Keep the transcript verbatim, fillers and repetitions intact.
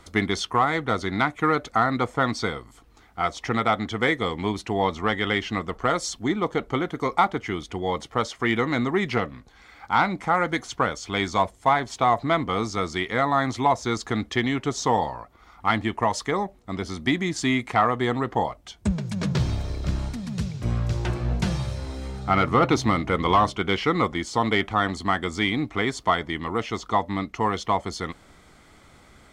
has been described as inaccurate and offensive. As Trinidad and Tobago moves towards regulation of the press, we look at political attitudes towards press freedom in the region. And Carib Express lays off five staff members as the airline's losses continue to soar. I'm Hugh Crosskill, and this is B B C Caribbean Report. An advertisement in the last edition of the Sunday Times magazine placed by the Mauritius Government Tourist Office in